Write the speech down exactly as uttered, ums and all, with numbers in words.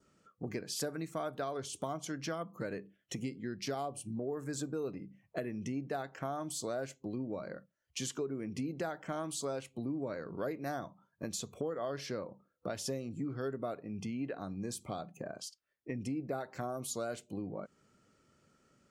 We'll get a seventy-five dollars sponsored job credit to get your jobs more visibility at Indeed.com slash Blue Wire. Just go to Indeed.com slash Blue Wire right now and support our show by saying you heard about Indeed on this podcast. Indeed.com slash Blue Wire.